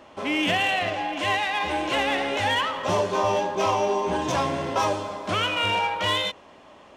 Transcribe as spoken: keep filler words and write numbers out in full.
Yeah, yeah, yeah, yeah. Go, go, go, jumbo.